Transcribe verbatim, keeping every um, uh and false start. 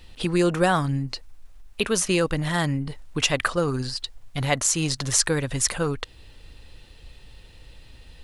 He wheeled round. It was the open hand, which had closed, and had seized the skirt of his coat.